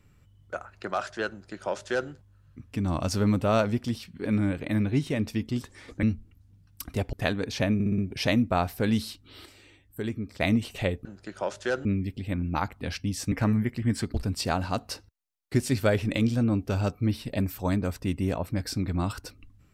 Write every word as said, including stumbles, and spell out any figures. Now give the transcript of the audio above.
ja, gemacht werden, gekauft werden. Genau, also wenn man da wirklich einen, einen Riecher entwickelt, dann der teilweise schein, scheinbar völlig völligen Kleinigkeiten gekauft werden, wirklich einen Markt erschließen, kann man wirklich mit so Potenzial hat. Kürzlich war ich in England und da hat mich ein Freund auf die Idee aufmerksam gemacht,